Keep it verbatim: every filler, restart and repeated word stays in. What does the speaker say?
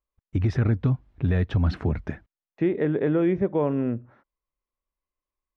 y que ese reto le ha hecho más fuerte. Sí, él, él lo dice con,